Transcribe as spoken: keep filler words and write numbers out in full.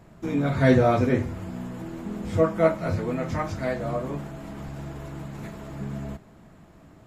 那开闸之类 shortcut 还是问那 trucks 开闸咯。